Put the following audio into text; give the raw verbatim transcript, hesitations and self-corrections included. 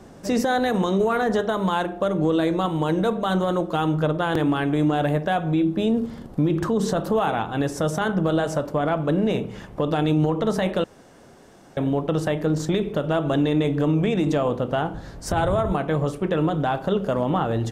सीसा અને મંગવાણા જતા માર્ગ પર ગોલાઈમાં મંડપ બાંધવાનું કામ કરતા અને માંડવીમાં રહેતા બિપિન મીઠુ સથવારા અને સશાંત બલા સથવારા બંને પોતાની મોટરસાઇકલ મોટરસાઇકલ સ્લીપ થતા બંનેને ગંભીર ઇજાઓ થતા સારવાર માટે હોસ્પિટલમાં દાખલ કરવામાં આવેલ છે।